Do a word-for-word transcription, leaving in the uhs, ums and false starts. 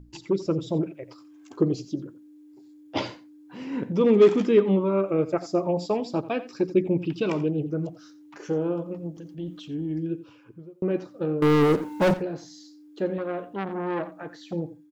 ça me semble être comestible. Donc, bah, écoutez, on va euh, faire ça ensemble. Ça va pas être très très compliqué. Alors, bien évidemment, comme d'habitude, je vais mettre euh, en place caméra, action,